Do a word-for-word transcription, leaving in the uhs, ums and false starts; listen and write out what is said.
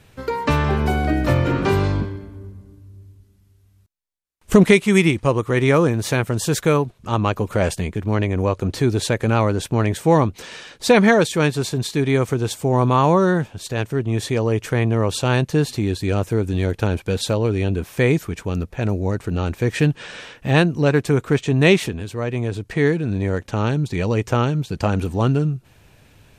From K Q E D Public Radio in San Francisco, I'm Michael Krasny. Good morning and welcome to the second hour of this morning's forum. Sam Harris joins us in studio for this forum hour. Stanford and U C L A-trained neuroscientist. He is the author of the New York Times bestseller, The End of Faith, which won the Penn Award for Nonfiction, and Letter to a Christian Nation. His writing has appeared in the New York Times, the L A Times, the Times of London,